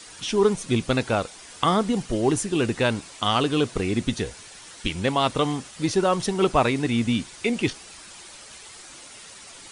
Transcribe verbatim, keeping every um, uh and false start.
Insurance വിൽപ്പനക്കാർ ആദ്യം പോളിസികൾ എടുക്കാൻ ആളുകളെ പ്രേരിപ്പിച്ച് പിന്നെ മാത്രം വിശദാംശങ്ങൾ പറയുന്ന രീതി എനിക്കിഷ്ടം.